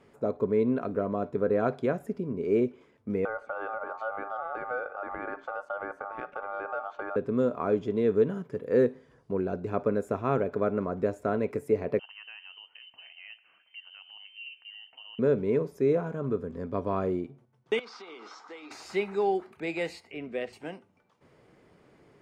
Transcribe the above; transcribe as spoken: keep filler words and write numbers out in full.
දක්වමින් අග්‍රාමාත්‍යවරයා කියා සිටින්නේ මේ ප්‍රථම ආයෝජනය වන අතර මුල් අධ්‍යාපන සහ රැකවරණ මධ්‍යස්ථාන එකසිය හැට මේ ඔස්සේ ආරම්භ වන බවයි. This is the single biggest investment